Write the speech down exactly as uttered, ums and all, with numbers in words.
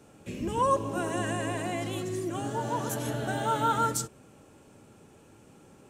Nobody knows about